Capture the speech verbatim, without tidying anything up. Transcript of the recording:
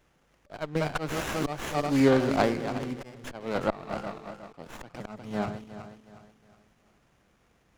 I mean, those last few years, I, I didn't travel around. I got stuck in Armenia.